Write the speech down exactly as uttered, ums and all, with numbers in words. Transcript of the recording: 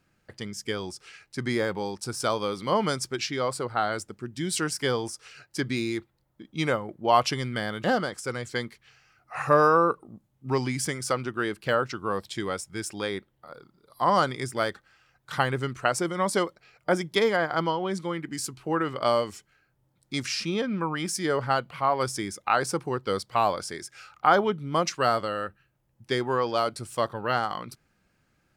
acting skills to be able to sell those moments, but she also has the producer skills to be, you know, watching and manage dynamics. And I think her releasing some degree of character growth to us this late uh, on is like kind of impressive. And also, as a gay guy, I'm always going to be supportive of, if she and Mauricio had policies, I support those policies. I would much rather they were allowed to fuck around.